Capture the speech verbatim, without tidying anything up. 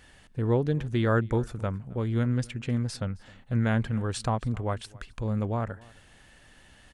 They rolled into the yard, both of them, while you and Mister Jameson and Manton were stopping to watch the people in the water.